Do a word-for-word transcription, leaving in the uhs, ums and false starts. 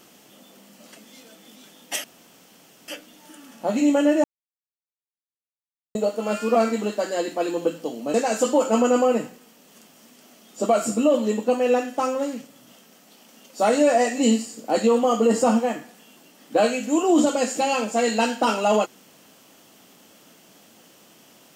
Hari ni mana dia? Doktor Masturah nanti boleh tanya ahli parlimen Bentong. Saya nak sebut nama-nama ni. Sebab sebelum ni bukan main lantang lagi. Saya at least Haji Omar boleh sahkan. Dari dulu sampai sekarang saya lantang lawan